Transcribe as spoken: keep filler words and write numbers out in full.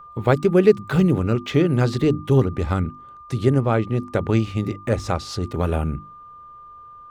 وتہِ ؤلِتھ گٔنۍ وُنل چھِ نظرِ دولہٕ بیہان تہٕ ینہٕ واجِنہِ تبٲہی ہٕندِ احساسہٕ سۭتۍ ولان ۔